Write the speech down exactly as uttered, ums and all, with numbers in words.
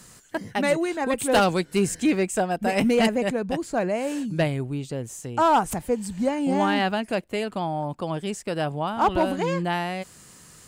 Mais oui, mais avec tu le... t'envoies tes skis avec ça matin. Mais, mais avec le beau soleil. Ben oui, je le sais. Ah, ça fait du bien, hein? Oui, avant le cocktail qu'on, qu'on risque d'avoir. Ah, pour vrai? Neige.